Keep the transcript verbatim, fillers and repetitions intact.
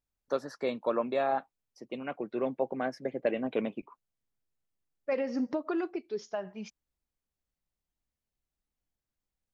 Entonces que en Colombia se tiene una cultura un poco más vegetariana que en México. Pero es un poco lo que tú estás diciendo.